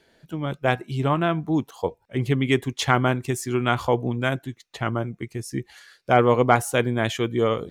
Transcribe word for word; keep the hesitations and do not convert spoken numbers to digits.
در ایران هم بود. خب اینکه میگه تو چمن کسی رو نخوابوندن، تو چمن به کسی در واقع بستری نشد یا